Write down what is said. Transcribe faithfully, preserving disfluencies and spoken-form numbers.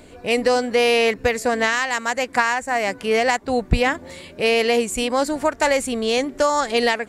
en donde el personal, amas de casa de aquí de La Tupia, eh, les hicimos un fortalecimiento en la